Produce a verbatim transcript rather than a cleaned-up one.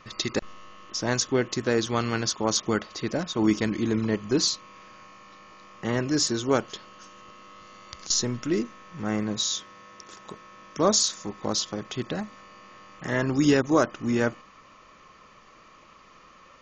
theta. Sin squared theta is one minus cos squared theta, so we can eliminate this, and this is what? Simply minus plus for cos five theta, and we have what? We have